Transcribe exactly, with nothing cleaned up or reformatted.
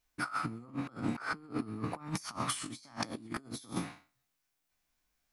河本科尔观草属下的一个种。